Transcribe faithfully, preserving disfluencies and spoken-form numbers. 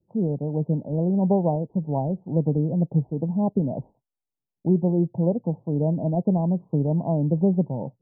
Creator with inalienable rights of life, liberty, and the pursuit of happiness. We believe political freedom and economic freedom are indivisible.